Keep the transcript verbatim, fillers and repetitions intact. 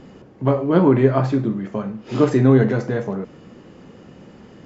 But why would they ask you to refund? Because they know you're just there for the